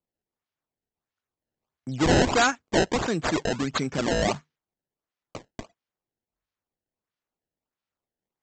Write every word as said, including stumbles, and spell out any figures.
Gauta ta kasance abincin Kanawa.